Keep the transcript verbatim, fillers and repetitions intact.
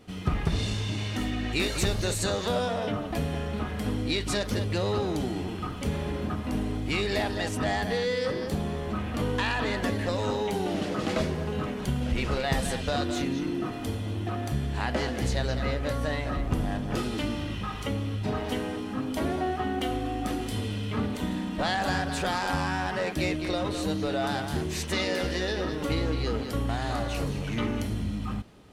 You took the silver, you took the gold, you left me stranded out in the cold. People ask about you, I didn't tell them everything I knew. Well, I try to get closer, but I still do feel your miles from you.